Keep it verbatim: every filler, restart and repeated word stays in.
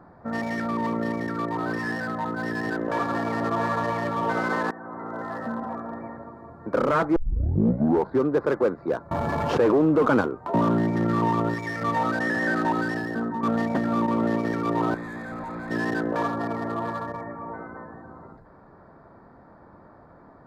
Radio modulación de frecuencia. Segundo canal.